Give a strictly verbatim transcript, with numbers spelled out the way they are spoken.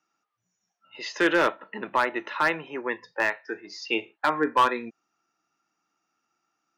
He stood up, and by the time he went back to his seat everybody